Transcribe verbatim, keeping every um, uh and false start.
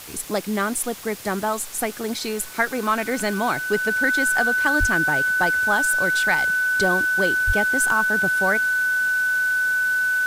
like non-slip grip dumbbells, cycling shoes, heart rate monitors, and more with the purchase of a Peloton bike, Bike Plus, or Tread. Don't wait. Get this offer before it